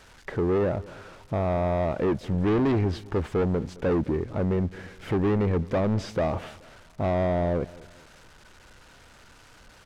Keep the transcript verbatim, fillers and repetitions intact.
career. Uh, it's really his performance debut. I mean, Fellini had done stuff uh,